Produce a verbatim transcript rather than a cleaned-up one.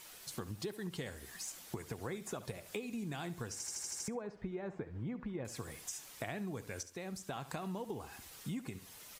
from different carriers with rates up to eighty-nine percent U S P S and U P S rates. And with the Stamps dot com mobile app, you can